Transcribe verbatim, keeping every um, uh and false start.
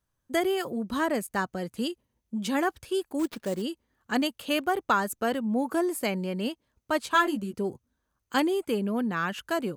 દરે ઊભા રસ્તા પરથી ઝડપથી કૂચ કરી અને ખૈબર પાસ પર મુઘલ સૈન્યને પછાડી દીધું અને તેનો નાશ કર્યો.